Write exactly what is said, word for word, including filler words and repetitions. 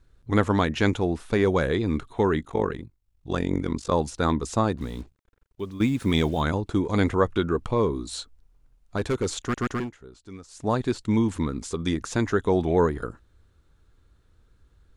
Whenever my gentle Fayaway and Cory Cory, laying themselves down beside me, would leave me a while to uninterrupted repose, I took a strict interest in the slightest movements of the eccentric old warrior.